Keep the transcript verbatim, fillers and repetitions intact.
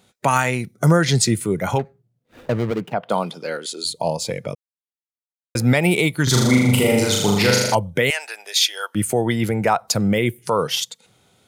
buy emergency food. I hope everybody kept on to theirs is all I'll say about that. As many acres of wheat in Kansas were just abandoned this year before we even got to May first.